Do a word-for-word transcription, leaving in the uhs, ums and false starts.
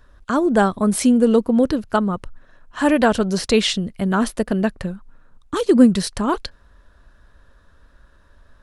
Alda, on seeing the locomotive come up, hurried out of the station and asked the conductor, "Are you going to start?"